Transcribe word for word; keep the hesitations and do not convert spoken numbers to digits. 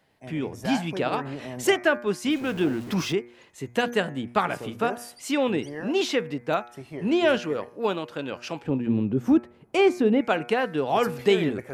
pur dix-huit carats, c'est impossible de le toucher, c'est interdit par la FIFA si on n'est ni chef d'État, ni un joueur ou un entraîneur champion du monde de foot, et ce n'est pas le cas de Rolf Dahle.